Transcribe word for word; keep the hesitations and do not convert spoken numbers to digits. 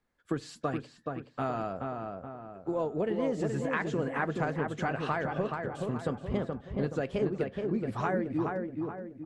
For like, like, uh, uh, well, what it is is it's actually an advertisement to try to hire hookers from some pimp, and it's like, hey, we like, hey, we can hire you, hire you, hire you.